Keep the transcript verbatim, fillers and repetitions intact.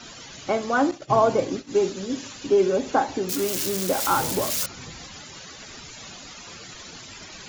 And once all that is ready, they will start to bring in the artwork.